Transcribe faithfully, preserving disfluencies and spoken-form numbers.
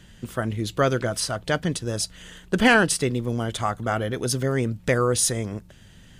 friend whose brother got sucked up into this. The parents didn't even want to talk about it. It was a very embarrassing